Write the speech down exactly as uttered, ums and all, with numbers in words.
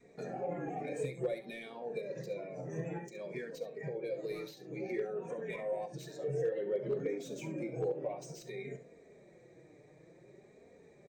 I think right now that, uh, you know, here in South Dakota at least, we hear from in our offices on a fairly regular basis from people across the state